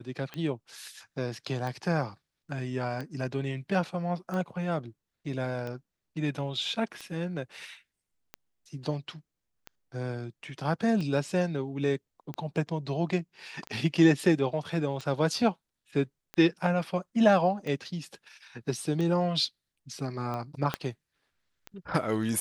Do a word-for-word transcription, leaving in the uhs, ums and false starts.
DiCaprio, euh, ce qui est l'acteur. Euh, il a, il a donné une performance incroyable. Il a, il est dans chaque scène, il est dans tout. Euh, tu te rappelles la scène où il est complètement drogué et qu'il essaie de rentrer dans sa voiture? C'était à la fois hilarant et triste. Ce mélange, ça m'a marqué. Ah oui,